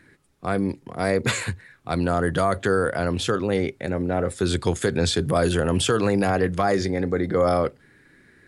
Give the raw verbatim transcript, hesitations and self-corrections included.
I'm I I'm not a doctor, and I'm certainly and I'm not a physical fitness advisor, and I'm certainly not advising anybody go out